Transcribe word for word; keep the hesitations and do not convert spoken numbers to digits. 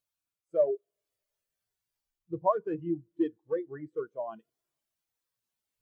So the part that he did great research on